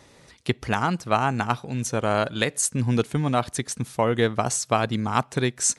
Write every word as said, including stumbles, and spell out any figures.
Geplant war nach unserer letzten hundertfünfundachtzigsten Folge, was war die Matrix,